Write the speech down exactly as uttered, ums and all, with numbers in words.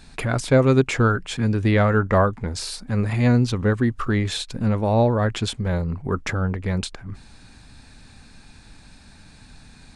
Cast out of the church into the outer darkness, and the hands of every priest and of all righteous men were turned against him.